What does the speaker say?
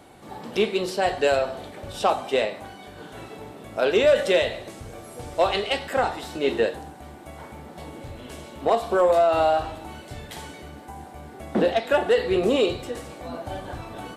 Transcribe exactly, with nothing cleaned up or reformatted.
deep inside the subject, a Learjet or an aircraft is needed. Most probably, the aircraft that we need